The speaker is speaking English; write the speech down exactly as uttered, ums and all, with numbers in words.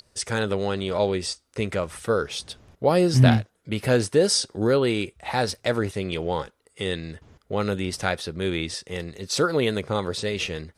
is kind of the one you always think of first. Why is mm-hmm. that? Because this really has everything you want in one of these types of movies, and it's certainly in the conversation.